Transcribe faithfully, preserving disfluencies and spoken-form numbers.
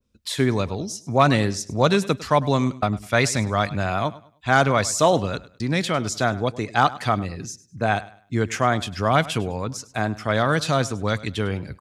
two levels. One is, what is the problem I'm facing right now? How do I solve it? You need to understand what the outcome is that you're trying to drive towards and prioritize the work you're doing